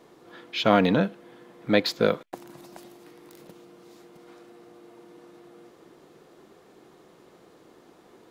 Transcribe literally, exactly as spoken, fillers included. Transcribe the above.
shine in it. It makes the